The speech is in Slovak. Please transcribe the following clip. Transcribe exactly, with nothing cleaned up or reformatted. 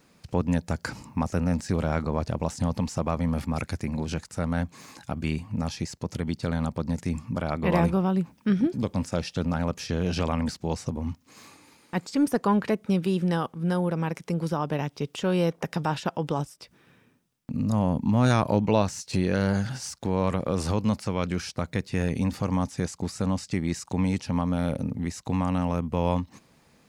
podnet, tak má tendenciu reagovať a vlastne o tom sa bavíme v marketingu, že chceme, aby naši spotrebitelia na podnety reagovali. Reagovali. Mhm. Dokonca ešte najlepšie želaným spôsobom. A čím sa konkrétne vy v neuromarketingu zaoberáte? Čo je taká vaša oblasť? No, moja oblasť je skôr zhodnocovať už také tie informácie, skúsenosti, výskumy, čo máme vyskúmané, lebo